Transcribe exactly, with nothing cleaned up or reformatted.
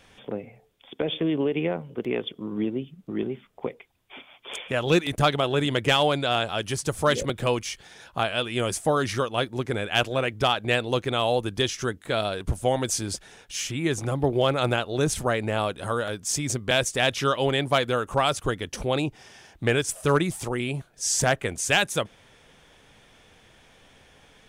Especially Lydia. Lydia's really, really quick. Yeah, Lydia, talking about Lydia McGowan, uh, uh, just a freshman yeah. coach. Uh, you know, as far as you're like looking at athletic dot net, looking at all the district uh, performances, she is number one on that list right now. Her uh, season best at your own invite there at Cross Creek at twenty minutes thirty-three seconds. That's a